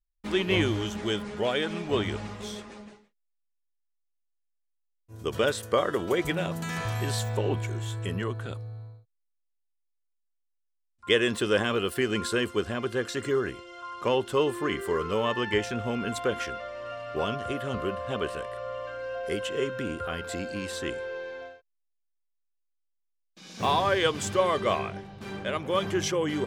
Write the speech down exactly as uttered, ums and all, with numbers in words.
News with Brian Williams. The best part of waking up is Folgers in your cup. Get into the habit of feeling safe with Habitat Security. Call toll-free for a no-obligation home inspection. one eight hundred Habitec. H A B I T E C. I am Star Guy, and I'm going to show you